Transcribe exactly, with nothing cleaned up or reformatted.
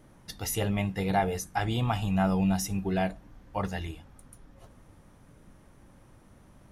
especialmente graves, había imaginado una singular ordalía.